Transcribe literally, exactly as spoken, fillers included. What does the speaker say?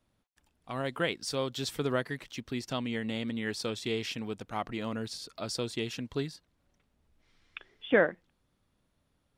All right, great. So just for the record, could you please tell me your name and your association with the Property Owners Association, please? Sure.